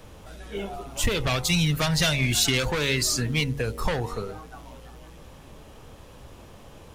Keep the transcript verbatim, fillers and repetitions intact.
确保经营方向与协会使命的扣合